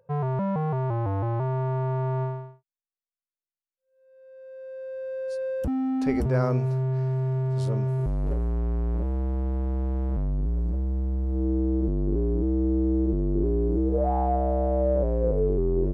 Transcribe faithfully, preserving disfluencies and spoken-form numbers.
Take it down to some